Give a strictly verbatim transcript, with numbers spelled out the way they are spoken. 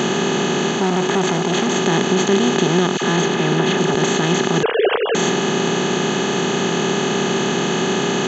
For the presentation start, Mister Lee did not ask very much about the size or